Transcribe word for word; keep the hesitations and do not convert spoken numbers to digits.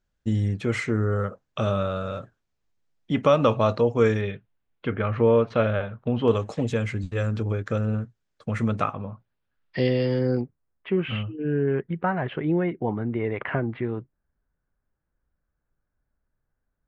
你就是呃，一般的话都会，就比方说在工作的空闲时间，就会跟同事们打嘛。嗯，就嗯是一般来说，因为我们也得看就